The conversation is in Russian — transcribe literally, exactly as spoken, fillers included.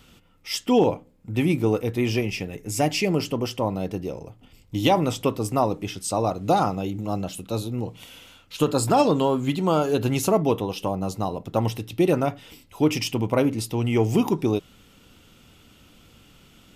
Что двигало этой женщиной? Зачем и чтобы что она это делала? Явно что-то знала, пишет Солар. Да, она, она что-то, ну, что-то знала, но, видимо, это не сработало, что она знала. Потому что теперь она хочет, чтобы правительство у нее выкупило.